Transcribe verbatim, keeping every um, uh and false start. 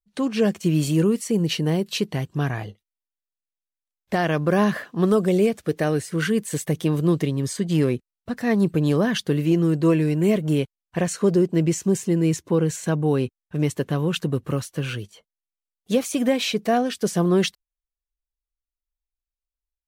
тут же активизируется и начинает читать мораль. Тара Брах много лет пыталась ужиться с таким внутренним судьей, пока не поняла, что львиную долю энергии расходует на бессмысленные споры с собой, вместо того, чтобы просто жить. Я всегда считала, что со мной что